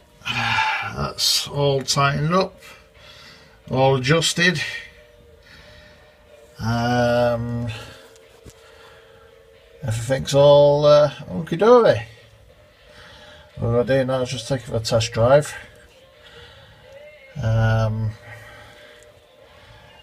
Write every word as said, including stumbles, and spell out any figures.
That's all tightened up, all adjusted. Um, everything's all uh, hunky-dory. What I'm going to do now is just take it for a test drive. Um,